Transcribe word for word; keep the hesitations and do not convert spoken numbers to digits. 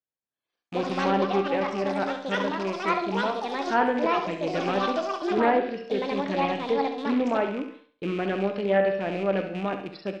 mootummaan Itoophiyaa seera farra shororkeessummaa haalonni itti fayyadamaa jiru Yuunaayitid Isteetsiin kana yaadde hundumaayyuu dhimma namoota yaada isaanii walabummaan ibsachuu